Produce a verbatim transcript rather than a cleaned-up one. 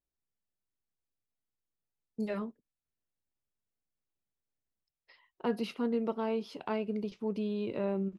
Ja. Also, ich fand den Bereich eigentlich, wo die, ähm